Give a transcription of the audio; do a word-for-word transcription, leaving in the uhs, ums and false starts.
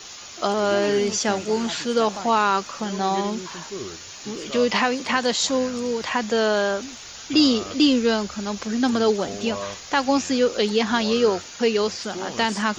呃，小公司的话，可能就是它它的收入，它的利利润可能不是那么的稳定。大公司有呃银行也有会有损了，但它